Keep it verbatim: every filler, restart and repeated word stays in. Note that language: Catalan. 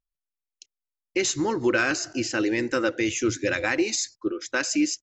És molt voraç i s'alimenta de peixos gregaris, crustacis,